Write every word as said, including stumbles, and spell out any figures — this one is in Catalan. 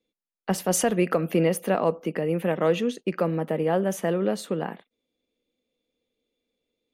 Es fa servir com finestra òptica d'infrarojos i com material de cèl·lula solar.